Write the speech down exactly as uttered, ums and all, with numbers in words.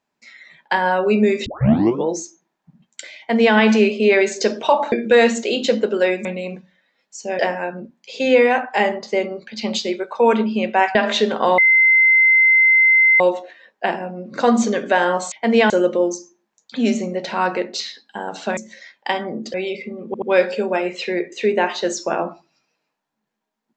Uh, we move bubbles. And the idea here is to pop, burst each of the balloons in. So um, here and then potentially record in here back production of, of um, consonant vowels and the other syllables using the target uh, phone. And you can work your way through through that as well.